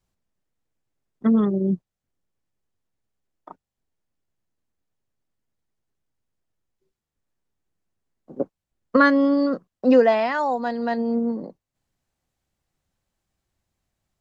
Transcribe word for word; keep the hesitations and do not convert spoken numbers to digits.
อืมมันอยู่แล้วมันมัน